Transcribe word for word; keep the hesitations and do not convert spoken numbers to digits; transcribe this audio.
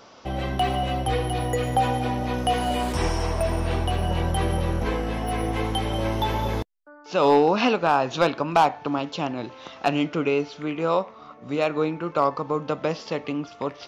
So hello guys, welcome back to my channel, and in today's video we are going to talk about the best settings for